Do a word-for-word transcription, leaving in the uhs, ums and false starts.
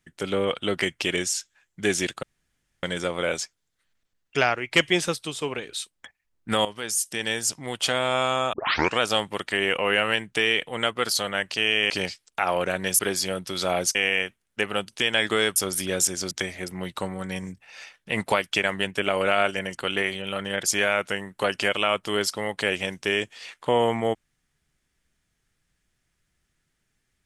Esto es lo, lo que quieres decir con, con esa frase. Claro, ¿y qué piensas tú sobre eso? No, pues tienes mucha razón, porque obviamente una persona que, que ahora en expresión, tú sabes que de pronto tiene algo de esos días, esos dejes muy común en, en cualquier ambiente laboral, en el colegio, en la universidad, en cualquier lado, tú ves como que hay gente como